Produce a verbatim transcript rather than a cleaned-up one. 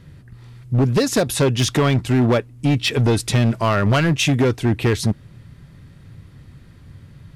with this episode, just going through what each of those ten are. And why don't you go through, Kirsten?